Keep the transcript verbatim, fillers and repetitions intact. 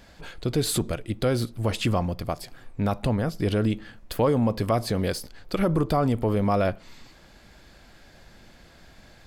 to to jest super i to jest właściwa motywacja. Natomiast jeżeli twoją motywacją jest, trochę brutalnie powiem, ale